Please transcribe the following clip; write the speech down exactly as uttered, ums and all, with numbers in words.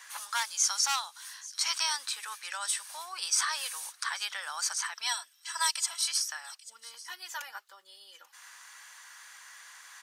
공간이 있어서 최대한 뒤로 밀어주고 이 사이로 다리를 넣어서 자면 편하게 잘 수 있어요. 오늘 편의점에 갔더니 이렇게